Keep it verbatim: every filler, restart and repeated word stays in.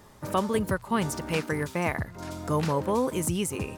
fumbling for coins to pay for your fare. Go mobile is easy.